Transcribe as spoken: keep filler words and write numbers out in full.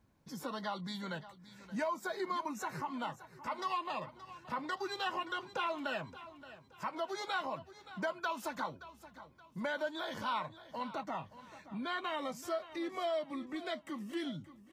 ci Sénégal bii ñu nekk yow sa immeuble sax xam naa xam nga wax naa la xam nga bu ñu neexoon dem taal ndeyam xam nga bu ñu neexoon dem dal sa kaw mais dañ lay xaar on t'attend nee naa la sa immeuble bi nekk ville